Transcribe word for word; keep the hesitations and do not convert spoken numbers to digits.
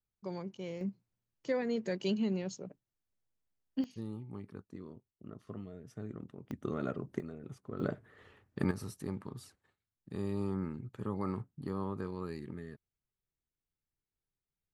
Como que, qué bonito, qué ingenioso. Sí, muy creativo, una forma de salir un poquito de la rutina de la escuela en esos tiempos. Em, pero bueno, yo debo de irme